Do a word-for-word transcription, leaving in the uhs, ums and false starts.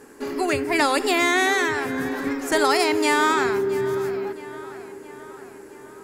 Có quyền thay đổi nha. Xin lỗi em nha.